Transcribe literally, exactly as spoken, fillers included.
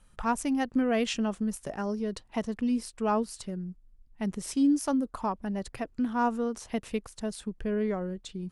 Passing admiration of Mister Elliot had at least roused him, and the scenes on the cob and at Captain Harville's had fixed her superiority.